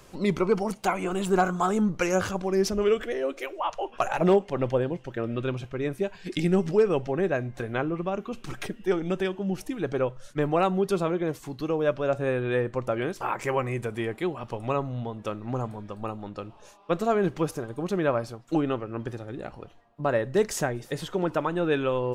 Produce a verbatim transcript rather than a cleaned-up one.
Mi propio portaaviones de la Armada Imperial Japonesa, no me lo creo, qué guapo. Vale, ahora no, pues no podemos porque no, no tenemos experiencia. Y no puedo poner a entrenar los barcos porque tengo, no tengo combustible. Pero me mola mucho saber que en el futuro voy a poder hacer eh, portaaviones. Ah, qué bonito, tío, qué guapo, mola un montón, mola un montón, mola un montón. ¿Cuántos aviones puedes tener? ¿Cómo se miraba eso? Uy, no, pero no empieces a hacer ya, joder. Vale, deck size, eso es como el tamaño de los...